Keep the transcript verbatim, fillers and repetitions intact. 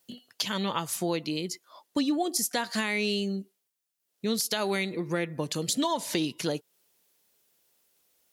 cannot afford it, but you want to start carrying, you want to start wearing red bottoms, not fake, like